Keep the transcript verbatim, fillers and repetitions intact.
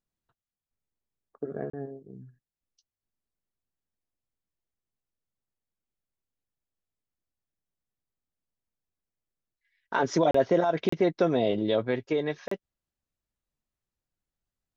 Eh, Anzi, guarda, te l'architetto meglio, perché in effetti